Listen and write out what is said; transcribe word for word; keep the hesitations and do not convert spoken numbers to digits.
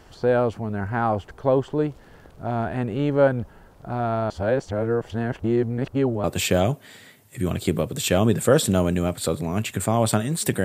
cells when they're housed closely, uh, and even uh, about the show. If you want to keep up with the show and be the first to know when new episodes launch, you can follow us on Instagram